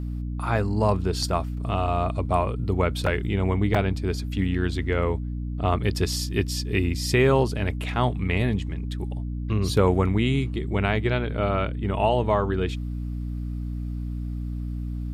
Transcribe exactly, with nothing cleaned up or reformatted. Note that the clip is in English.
I love this stuff uh, about the website. You know, when we got into this a few years ago, um, it's a it's a sales and account management tool. Mm. So when we get, when I get on, uh, you know, all of our relationships.